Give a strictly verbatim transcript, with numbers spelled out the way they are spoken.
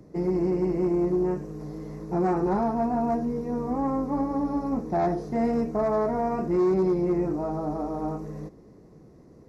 다시 걸어들라